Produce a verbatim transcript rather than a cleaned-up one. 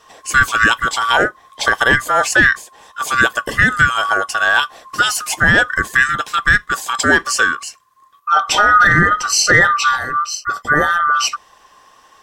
So if you like your tile, check it out for yourself. If you like the pain that I heard today, please subscribe and feel to keep up with future episodes. Until then, to Sam Jones with Brian Washington.